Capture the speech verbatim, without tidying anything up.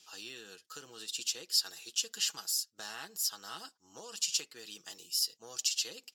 Hayır, kırmızı çiçek sana hiç yakışmaz. Ben sana mor çiçek vereyim en iyisi. Mor çiçek